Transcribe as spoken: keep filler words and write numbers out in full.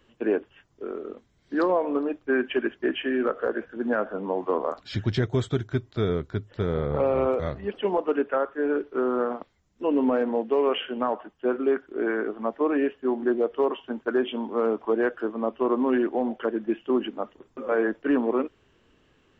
drept. Eu am numit cele specii la care se vânează în Moldova. Și cu ce costuri? Cât? cât uh, este o modalitate, uh, nu numai în Moldova și în alte țările. Vânătorul este obligator să înțelegem uh, corect că vânătorul nu e om care distruge natura. Dar, în primul rând,